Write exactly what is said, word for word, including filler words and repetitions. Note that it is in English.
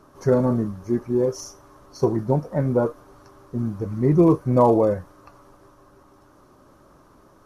turn on the G P S so we don't end up in the middle of nowhere.